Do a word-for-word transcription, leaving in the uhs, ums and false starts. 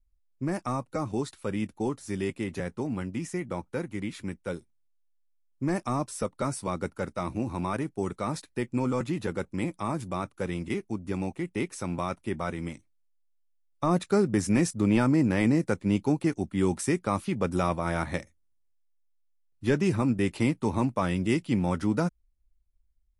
मैं आपका होस्ट फरीदकोट जिले के जैतो मंडी से डॉक्टर गिरीश मित्तल। मैं आप सबका स्वागत करता हूं हमारे पॉडकास्ट टेक्नोलॉजी जगत में। आज बात करेंगे उद्यमों के टेक संवाद के बारे में। आजकल बिजनेस दुनिया में नए नए तकनीकों के उपयोग से काफी बदलाव आया है। यदि हम देखें तो हम पाएंगे कि मौजूदा